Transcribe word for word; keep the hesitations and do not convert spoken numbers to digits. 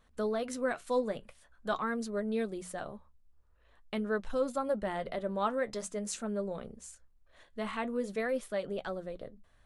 The legs were at full length, the arms were nearly so, and reposed on the bed at a moderate distance from the loins. The head was very slightly elevated.